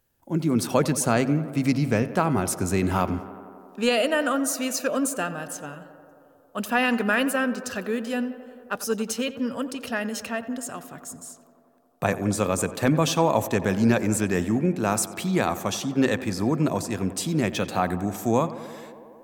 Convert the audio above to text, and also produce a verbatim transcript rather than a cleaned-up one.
und die uns heute zeigen, wie wir die Welt damals gesehen haben. Wir erinnern uns, wie es für uns damals war und feiern gemeinsam die Tragödien, Absurditäten und die Kleinigkeiten des Aufwachsens. Bei unserer Septemberschau auf der Berliner Insel der Jugend las Pia verschiedene Episoden aus ihrem Teenager-Tagebuch vor,